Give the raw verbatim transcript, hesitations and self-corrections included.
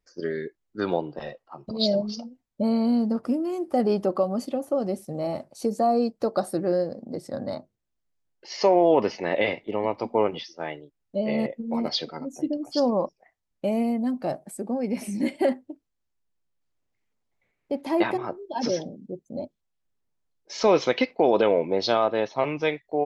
する部門で担当してました。えー、ドキュメンタリーとか面白そうですね。取材とかするんですよね。そうですね。ええ、いろんなところに取材に行っえておー、話を伺面ったりと白かしてますそね。う。えー、なんかすごいですね。で、いや、大会もまあ、あるそうです。んですね。そうですね。結構でもメジャーでさんぜんこ